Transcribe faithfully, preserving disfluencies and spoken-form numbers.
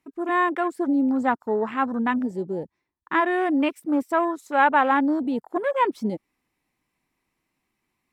फोरा गावसोरनि मुजाखौ हाब्रु नांहोजोबो आरो नेक्स्ट मेचआव सुवाबालानो बेखौनो गानफिनो!